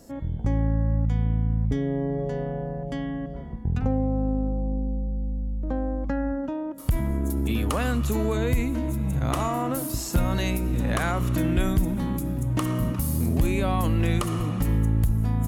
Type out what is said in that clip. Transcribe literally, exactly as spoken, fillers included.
He went away on a sunny afternoon. We all knew